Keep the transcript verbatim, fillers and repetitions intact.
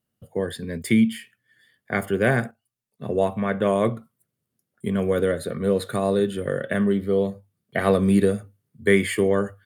of course, and then teach. After that, I'll walk my dog, you know, whether it's at Mills College or Emeryville, Alameda, Bayshore.